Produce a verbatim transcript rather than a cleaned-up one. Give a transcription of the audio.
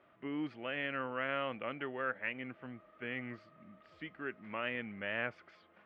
booze laying around, underwear hanging from things, secret Mayan masks,